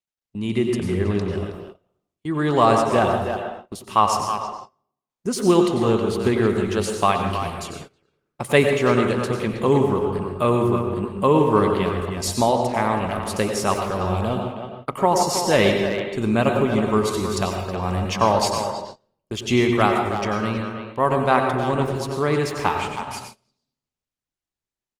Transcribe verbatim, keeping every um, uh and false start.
needed to merely live. He realized death was possible. This will to live was bigger than just fighting cancer. A faith journey that took him over and over and over again from a small town in upstate South Carolina, across the state to the Medical University of South Carolina in Charleston. This geographical journey brought him back to one of his greatest passions,